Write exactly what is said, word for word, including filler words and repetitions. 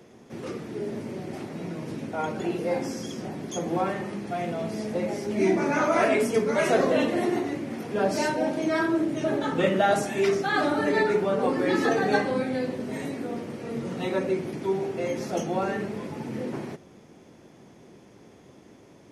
Uh, three x sub one minus x cube, uh, x cube sub three plus, then last is negative one over seven, negative two x sub one